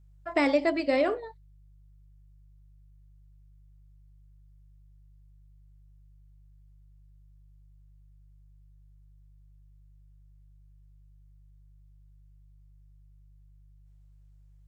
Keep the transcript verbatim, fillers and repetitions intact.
पहले कभी गए हो?